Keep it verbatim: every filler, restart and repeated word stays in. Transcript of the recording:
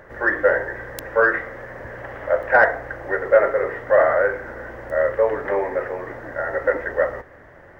Three things. First, attack with the benefit of surprise uh, those known missiles and offensive weapons.